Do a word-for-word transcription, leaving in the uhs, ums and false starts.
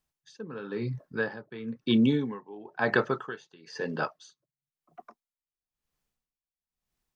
Similarly, there have been innumerable Agatha Christie send-ups.